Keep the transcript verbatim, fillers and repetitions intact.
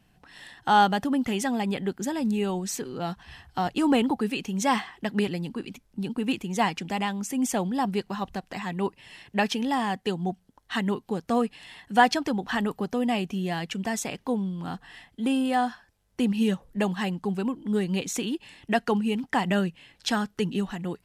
À, và Thu Minh thấy rằng là nhận được rất là nhiều sự uh, yêu mến của quý vị thính giả, đặc biệt là những quý vị, những quý vị thính giả chúng ta đang sinh sống, làm việc và học tập tại Hà Nội. Đó chính là tiểu mục Hà Nội của tôi. Và trong tiểu mục Hà Nội của tôi này thì uh, chúng ta sẽ cùng uh, đi uh, tìm hiểu, đồng hành cùng với một người nghệ sĩ đã cống hiến cả đời cho tình yêu Hà Nội.